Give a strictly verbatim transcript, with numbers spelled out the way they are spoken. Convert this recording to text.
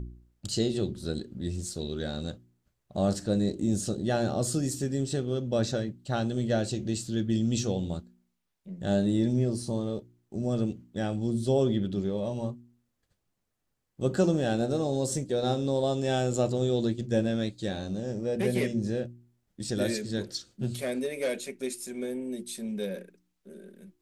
Şey çok güzel bir his olur yani. Artık hani insan, yani asıl istediğim şey böyle başa kendimi gerçekleştirebilmiş olmak. Yani yirmi yıl sonra umarım, yani bu zor gibi duruyor ama bakalım, yani neden olmasın ki? Önemli olan yani zaten o yoldaki denemek yani, ve Peki deneyince bir şeyler e, bu çıkacaktır. kendini gerçekleştirmenin içinde